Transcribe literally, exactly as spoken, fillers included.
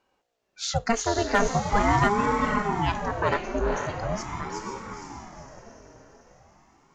Su casa de campo fue raramente abierta para fines de conservación.